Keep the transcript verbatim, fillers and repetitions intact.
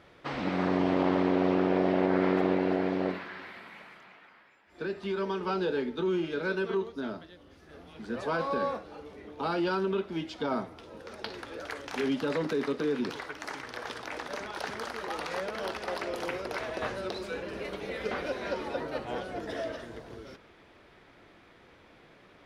Tretí Roman Vanerek, druhý René Brutner, ze Zweite. A Jan Mrkvička je víťazom tejto triedy.